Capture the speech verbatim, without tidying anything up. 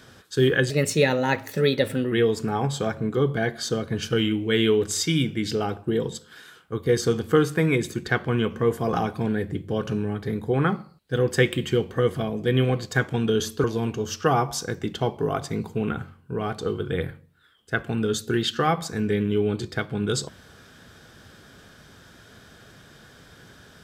So as you can see, I logged three different reels now. So I can go back so I can show you where you'll see these logged reels. Okay, so the first thing is to tap on your profile icon at the bottom right hand corner. That'll take you to your profile. Then you want to tap on those horizontal stripes at the top right hand corner, right over there. Tap on those three stripes and then you'll want to tap on this.